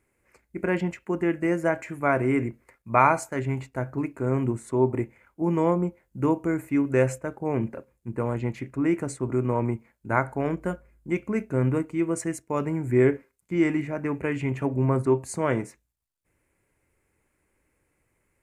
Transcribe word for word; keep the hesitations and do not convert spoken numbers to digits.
E para a gente poder desativar ele, basta a gente estar tá clicando sobre o nome do perfil desta conta. Então, a gente clica sobre o nome da conta e clicando aqui, vocês podem ver que ele já deu para a gente algumas opções.